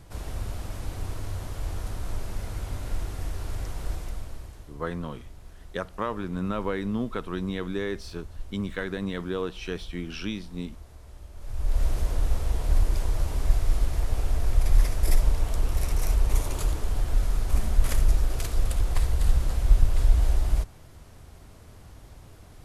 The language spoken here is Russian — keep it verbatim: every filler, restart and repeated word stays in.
Войной. И отправлены на войну, которая не является и никогда не являлась частью их жизни.